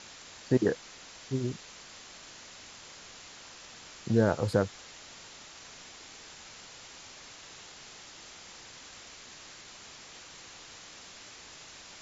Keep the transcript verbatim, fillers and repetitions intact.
Sí, ya, ujú, ya, o sea,